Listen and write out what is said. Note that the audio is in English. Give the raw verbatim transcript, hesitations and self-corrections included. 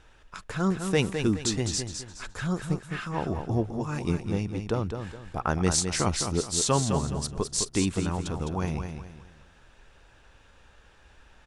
I can't, can't think, think who 'tis, I can't think how or why it may be done, but I mistrust that someone's put Stephen out of the way.